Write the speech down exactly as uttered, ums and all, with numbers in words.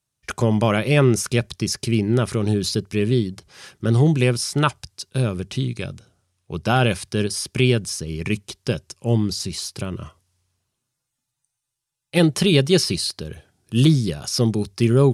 Det kom bara en skeptisk kvinna från huset bredvid, men hon blev snabbt övertygad och därefter spred sig ryktet om systrarna. En tredje syster, Lia, som bott i Roe